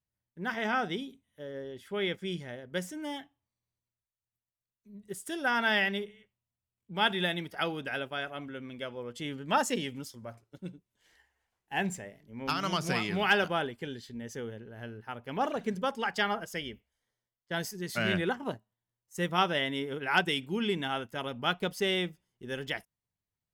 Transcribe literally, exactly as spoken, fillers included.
الناحية هذه آه شوية فيها، بس إنه استيل أنا يعني ما أدري لأني متعود على فاير أمبلم من قبل وشي ما سيف نص الباتل أنسى يعني مو أنا ما سيف مو على بالي كلش إني أسوي هالحركة. مرة كنت بطلع كان أسيف كان يشيلني لحظة سيف هذا يعني العادة يقول لي إن هذا ترى باك اب سيف إذا رجعت